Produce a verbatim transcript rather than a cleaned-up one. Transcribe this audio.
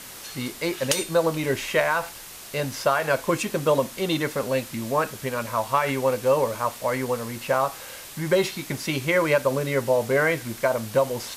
the eight, an eight millimeter shaft inside. Now, of course, you can build them any different length you want, depending on how high you want to go or how far you want to reach out. You basically can see here we have the linear ball bearings. We've got them double